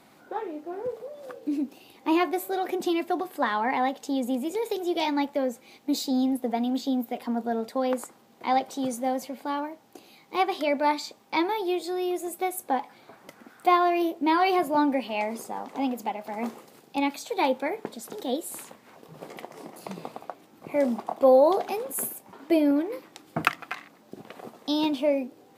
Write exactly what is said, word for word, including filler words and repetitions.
I have this little container filled with flour. I like to use these. These are things you get in like those machines, the vending machines that come with little toys. I like to use those for flour. I have a hairbrush. Emma usually uses this, but Valerie, Mallory has longer hair, so I think it's better for her. An extra diaper, just in case. Her bowl and spoon. And her